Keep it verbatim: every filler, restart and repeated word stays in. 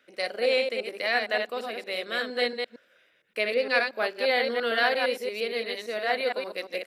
que te reten, que te hagan tal cosa, que te demanden, que venga cualquiera en un horario y si viene en ese horario como que te